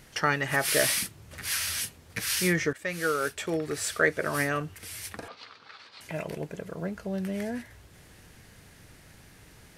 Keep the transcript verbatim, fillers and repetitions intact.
trying to have to use your finger or tool to scrape it around. Got a little bit of a wrinkle in there.